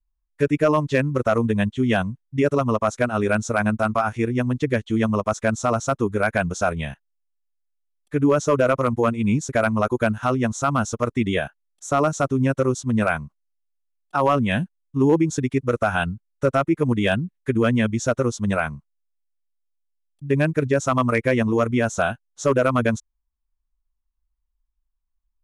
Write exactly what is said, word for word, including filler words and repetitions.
Ketika Long Chen bertarung dengan Chu Yang, dia telah melepaskan aliran serangan tanpa akhir yang mencegah Chu Yang melepaskan salah satu gerakan besarnya. Kedua saudara perempuan ini sekarang melakukan hal yang sama seperti dia. Salah satunya terus menyerang. Awalnya, Luo Bing sedikit bertahan, tetapi kemudian, keduanya bisa terus menyerang. Dengan kerja sama mereka yang luar biasa, saudara magang